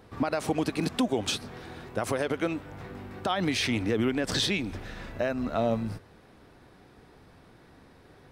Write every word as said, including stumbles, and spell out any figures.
Maar daarvoor moet ik in de toekomst. Daarvoor heb ik een time machine, die hebben jullie net gezien. En... Um